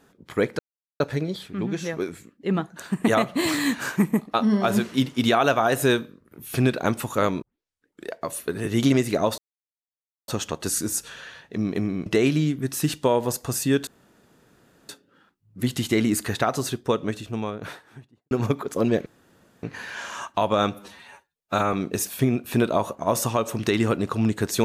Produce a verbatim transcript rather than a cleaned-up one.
projektabhängig, logisch. Mhm, ja. Immer. Ja, also idealerweise findet einfach ähm, regelmäßig Austausch statt. Das ist im, im Daily wird sichtbar, was passiert. Wichtig, Daily ist kein Statusreport, möchte ich nochmal noch mal kurz anmerken. Aber ähm, es find, findet auch außerhalb vom Daily halt eine Kommunikation